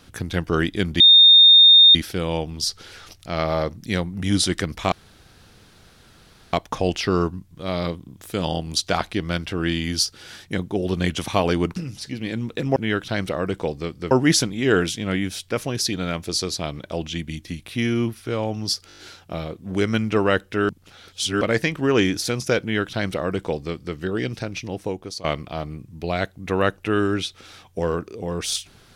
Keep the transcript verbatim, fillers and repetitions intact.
contemporary indie films, uh, you know, music and pop, pop culture uh, films, documentaries, you know, golden age of Hollywood, excuse me, in, in more New York Times article, the, the more recent years, you know, you've definitely seen an emphasis on L G B T Q films, uh, women directors, but I think really since that New York Times article, the, the very intentional focus on, on Black directors or, or